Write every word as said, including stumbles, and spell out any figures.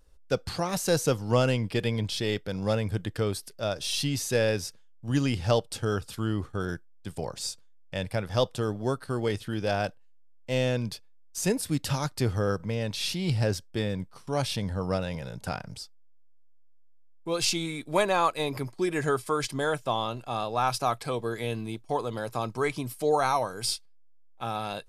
the process of running, getting in shape, and running Hood to Coast, uh, she says really helped her through her divorce and kind of helped her work her way through that. And since we talked to her, man, she has been crushing her running in times. Well, she went out and completed her first marathon uh, last October in the Portland Marathon, breaking four hours. Uh,